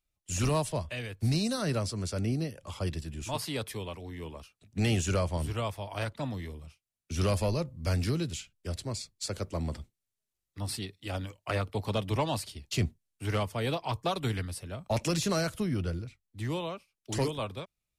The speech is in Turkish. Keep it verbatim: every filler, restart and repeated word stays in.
Zürafa? Evet. Neyine hayransın mesela? Neyine hayret ediyorsun? Nasıl yatıyorlar, uyuyorlar? Neyin, zürafa mı? Zürafa. Ayakta mı uyuyorlar? Zürafalar bence öyledir. Yatmaz sakatlanmadan. Nasıl yani, ayakta o kadar duramaz ki? Kim? Zürafa ya da atlar da öyle mesela. Atlar için ayakta uyuyor derler. Diyorlar. Uyuyorlar da.